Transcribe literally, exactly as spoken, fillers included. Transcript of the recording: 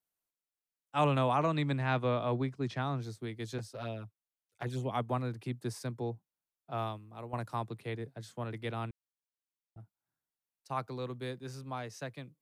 I don't know, I don't even have a a weekly challenge this week, it's just, uh, I just I wanted to keep this simple, um, I don't wanna complicate it, I just wanted to get on, uh, talk a little bit. This is my second